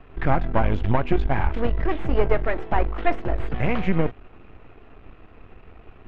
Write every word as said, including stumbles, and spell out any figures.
cut by as much as half. We could see a difference by Christmas. Angie